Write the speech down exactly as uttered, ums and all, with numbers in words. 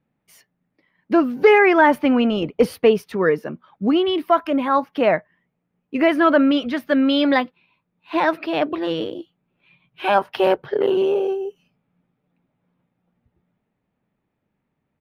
The very last thing we need is space tourism. We need fucking healthcare. You guys know the meme, just the meme like, healthcare please. Healthcare please.